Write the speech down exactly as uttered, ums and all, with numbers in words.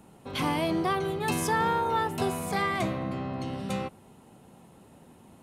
Pain down in your soul was the same.